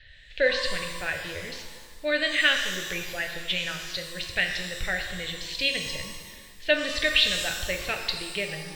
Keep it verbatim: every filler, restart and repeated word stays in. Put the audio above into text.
First twenty-five years, more than half of the brief life of Jane Austen, were spent in the parsonage of Steventon. Some description of that place ought to be given,